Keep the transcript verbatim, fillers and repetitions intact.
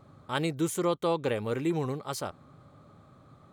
आनी दुसरो तो ग्रॅमर्ली म्हणून आसा.